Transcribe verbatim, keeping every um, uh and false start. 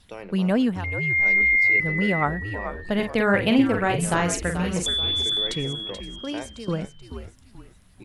We know you have more than we are, but if there are any the right size for me to, please do it.